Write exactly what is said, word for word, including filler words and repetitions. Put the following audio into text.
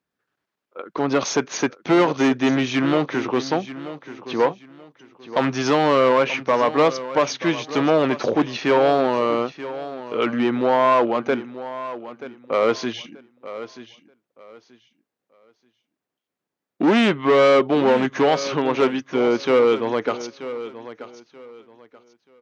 heu, comment dire? Cette cette peur des des musulmans que je ressens, tu vois? En me disant, heu: «Ouais, je suis pas à ma place» parce que justement on est trop différents, heu heu, lui et moi ou untel. Heu, c'est ju oui, bah, bon, en l'occurrence, moi j'habite, heu, tu vois, dans un quartier